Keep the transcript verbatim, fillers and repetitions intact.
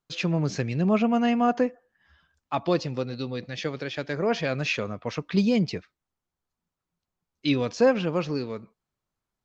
чому ми самі не можемо наймати, а потім вони думають, на що витрачати гроші, а на що? На пошук клієнтів. І оце вже важливо.